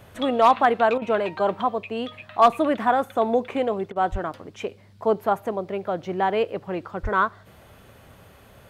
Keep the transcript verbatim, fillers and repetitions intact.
छुई न पारिबारु जणे गर्भवती असुविधार सम्मुखीन होइतिबा जणा पड़िछे। खोद स्वास्थ्य मंत्री जिले में एभली घटना